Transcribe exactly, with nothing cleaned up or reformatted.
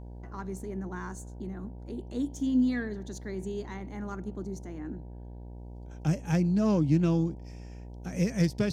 obviously in the last, you know, eight, eighteen years, which is crazy. And, and a lot of people do stay in. I, I know, you know, especially